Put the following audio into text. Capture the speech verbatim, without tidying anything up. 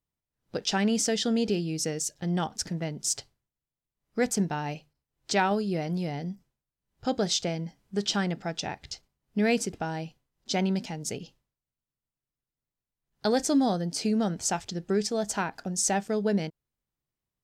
But Chinese social media users are not convinced. Written by Zhao Yuanyuan. Published in The China Project. Narrated by Jenny Mackenzie. A little more than two months after the brutal attack on several women